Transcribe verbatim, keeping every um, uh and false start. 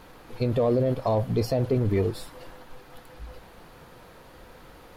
Intolerant of dissenting views.